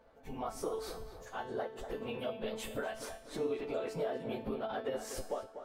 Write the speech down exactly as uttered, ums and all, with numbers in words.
muscles. I'd like to make your bench press. Sungguh itu garisnya admin pun ada spot.